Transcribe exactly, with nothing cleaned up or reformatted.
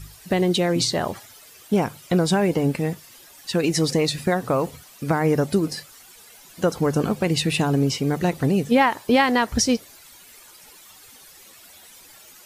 Ben en Jerry's zelf. Ja, en dan zou je denken, zoiets als deze verkoop, waar je dat doet, dat hoort dan ook bij die sociale missie, maar blijkbaar niet. Ja, ja, nou precies.